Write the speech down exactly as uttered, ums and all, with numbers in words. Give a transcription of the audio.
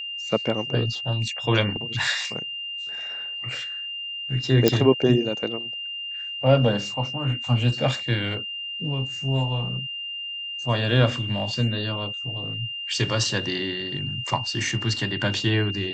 Ça perd un peu Ouais, là-dessus. un petit problème. Franchement, j'ai- ouais. Ok, Mais très beau ok. pays, la Thaïlande. Ouais, bah, franchement, j'- enfin, j'espère que on va pouvoir, euh, pouvoir y aller. Là, faut que je me renseigne d'ailleurs pour. Euh, je sais pas s'il y a des. Enfin, si je suppose qu'il y a des papiers ou des